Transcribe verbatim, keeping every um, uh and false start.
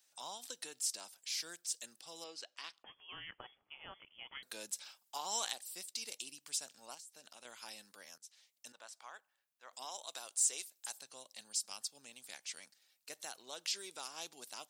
All the good stuff, shirts and polos, goods, all at fifty to eighty percent less than other high-end brands. And the best part? They're all about safe, ethical, and responsible manufacturing. Get that luxury vibe without